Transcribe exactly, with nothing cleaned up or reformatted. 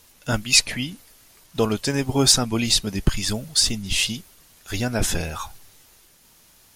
Un biscuit, dans le ténébreux symbolisme des prisons, signifie: rien à faire.